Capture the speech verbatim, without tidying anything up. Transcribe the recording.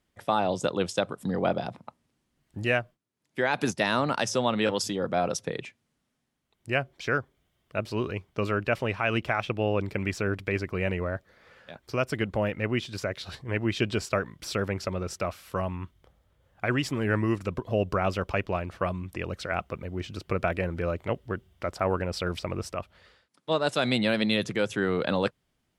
files that live separate from your web app. Yeah. If your app is down, I still want to be able to see your About Us page. Yeah, sure. Absolutely. Those are definitely highly cacheable and can be served basically anywhere. Yeah. So that's a good point. Maybe we should just actually, maybe we should just start serving some of this stuff from, I recently removed the whole browser pipeline from the Elixir app, but maybe we should just put it back in and be like, nope, we're, that's how we're going to serve some of this stuff. Well, that's what I mean. You don't even need it to go through an Elixir